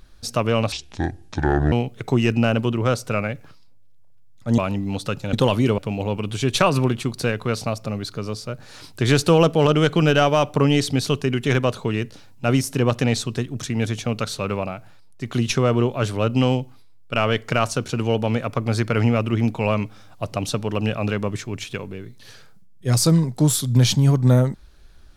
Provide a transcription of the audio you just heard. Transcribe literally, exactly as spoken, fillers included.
stavěl na stranu jako jedné nebo druhé strany. Ani by ostatně ne to lavírovat pomohlo, protože část voličů chce jako jasná stanoviska zase. Takže z tohohle pohledu jako nedává pro něj smysl teď do těch debat chodit. Navíc ty debaty nejsou teď upřímně řečeno tak sledované. Ty klíčové budou až v lednu, právě krátce před volbami a pak mezi prvním a druhým kolem a tam se podle mě Andrej Babiš určitě objeví. Já jsem kus dnešního dne